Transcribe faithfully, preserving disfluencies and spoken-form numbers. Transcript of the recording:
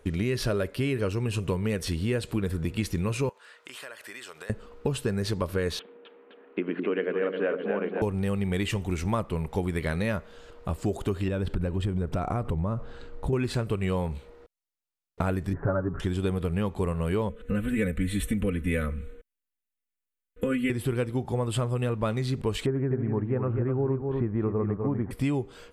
Φιλίες αλλά και οι εργαζόμενοι στον τομέα της υγείας που είναι θετικοί στην νόσο ή χαρακτηρίζονται ως στενές επαφές. Η Βικτόρια κατέγραψε αριθμό νέων ημερήσιων κρουσμάτων κόβιντ δεκαεννέα, αφού οκτώ χιλιάδες πεντακόσια εβδομήντα επτά άτομα κόλλησαν τον ιό. Άλλοι τρεις θάνατοι που σχετίζονται με τον νέο κορονοϊό αναφέρθηκαν επίσης στην πολιτεία. Ο ηγέτης του Εργατικού Κόμματος Άνθονι Αλμπανίζη υποσχέθηκε τη δημιουργία ενός γρήγορου σιδηροδρομικού δικτύου